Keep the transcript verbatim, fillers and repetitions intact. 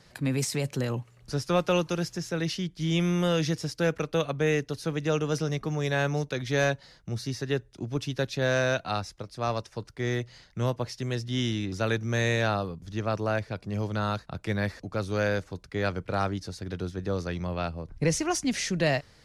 mi vysvětlil. Cestovatel od turisty se liší tím, že cestuje proto, aby to, co viděl, dovezl někomu jinému, takže musí sedět u počítače a zpracovávat fotky, no a pak s tím jezdí za lidmi a v divadlech a knihovnách a kinech ukazuje fotky a vypráví, co se kde dozvěděl zajímavého. Kde jsi vlastně všude